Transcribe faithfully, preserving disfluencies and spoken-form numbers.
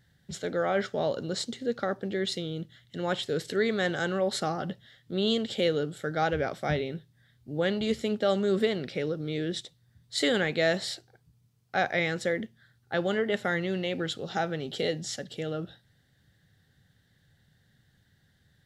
the garage wall and listened to the carpenter singing and watched those three men unroll sod, me and Caleb forgot about fighting. When do you think they'll move in? Caleb mused. Soon, I guess, I, I answered. I wondered if our new neighbors will have any kids, said Caleb.